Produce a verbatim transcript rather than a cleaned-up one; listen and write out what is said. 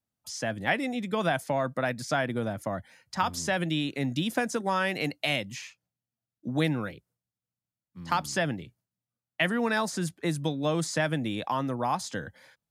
seventy. I didn't need to go that far, but I decided to go that far. Top mm. seventy in defensive line and edge win rate. Mm. Top seventy. Everyone else is is below seventy on the roster.